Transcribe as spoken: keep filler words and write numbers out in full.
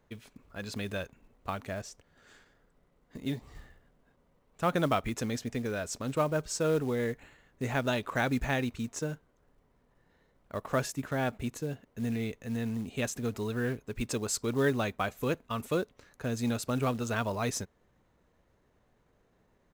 I just made that podcast. You, talking about pizza makes me think of that SpongeBob episode where they have like Krabby Patty pizza or Krusty Krab pizza, and then he, and then he has to go deliver the pizza with Squidward like by foot on foot because you know SpongeBob doesn't have a license.